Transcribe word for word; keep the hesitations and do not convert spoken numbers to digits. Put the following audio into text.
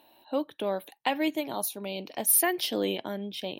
Hochdorf, everything else remained essentially unchanged.